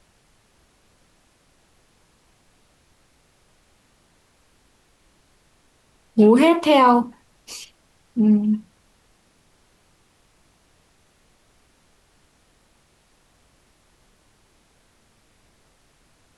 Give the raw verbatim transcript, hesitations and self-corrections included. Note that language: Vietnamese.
Hú hét theo. Ừ.